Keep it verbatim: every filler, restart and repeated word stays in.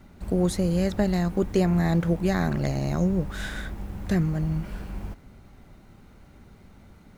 กูเซเยสไปแล้วกูเตรียมงานทุกอย่างแล้วแต่มัน